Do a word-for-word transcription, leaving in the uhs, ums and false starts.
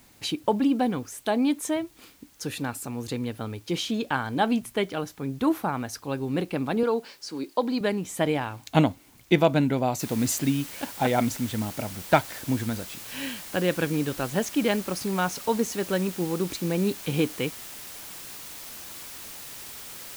naši oblíbenou stanici, což nás samozřejmě velmi těší a navíc teď alespoň doufáme s kolegou Mirkem Vaňurou svůj oblíbený seriál. Ano, Iva Bendová si to myslí a já myslím, že má pravdu. Tak, můžeme začít. Tady je první dotaz. Hezký den, prosím vás o vysvětlení původu příjmení Hity.